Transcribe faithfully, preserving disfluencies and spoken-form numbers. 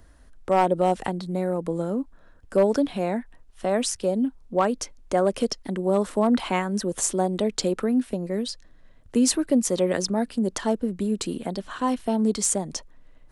broad above and narrow below, golden hair, fair skin, white, delicate, and well-formed hands with slender, tapering fingers. These were considered as marking the type of beauty and of high family descent.